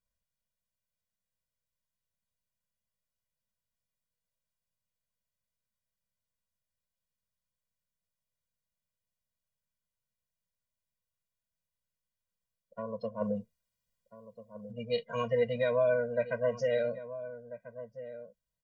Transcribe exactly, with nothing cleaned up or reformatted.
তাহলে তো ভালোই। তাহলে তো ভালো। এদিকে আমাদের এদিকে আবার দেখা যায় যে আবার দেখা যায় যে